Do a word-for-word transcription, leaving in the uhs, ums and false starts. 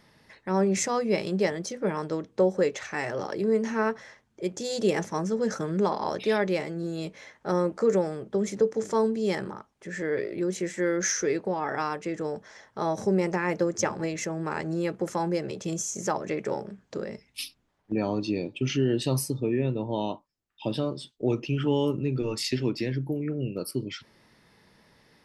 然后你稍远一点的，基本上都都会拆了，因为它，呃第一点房子会很老，第二点你，嗯、呃各种东西都不方便嘛，就是尤其是水管儿啊这种，呃，后面大家也都讲卫生嘛，你也不方便每天洗澡这种，对。了解，就是像四合院的话，好像是我听说那个洗手间是共用的，厕所是。